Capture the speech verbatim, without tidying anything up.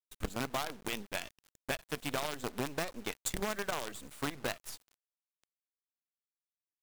It's presented by WynnBET. Bet fifty dollars at WynnBET and get two hundred dollars in free bets.